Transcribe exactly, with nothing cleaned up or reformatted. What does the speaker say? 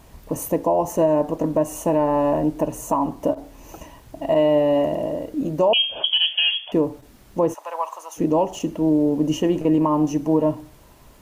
queste cose potrebbe essere interessante. Eh, I dolci, vuoi sapere qualcosa sui dolci? Tu dicevi che li mangi pure.